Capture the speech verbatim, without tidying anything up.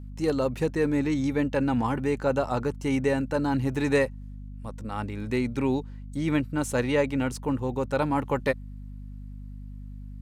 ವ್ಯಕ್ತಿಯ ಲಭ್ಯತೆಯ ಮೇಲೆ ಈವೆಂಟನ್ನ ಮಾಡ್ಬೇಕಾದ ಅಗತ್ಯ ಇದೆ ಅಂತ ನಾನ್ ಹೆದ್ರಿದೆ ಮತ್ ನಾನ್ ಇಲ್ದೇ ಇದ್ರೂ ಈವೆಂಟ್ನ ಸರ್ಯಾಗಿ ನಡ್ಸ್ಕೊಂಡ್ ಹೋಗೋ ತರ ಮಾಡ್ಕೊಟ್ಟೆ.